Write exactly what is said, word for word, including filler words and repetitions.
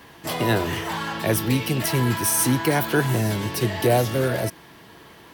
Him as we continue to seek after Him together as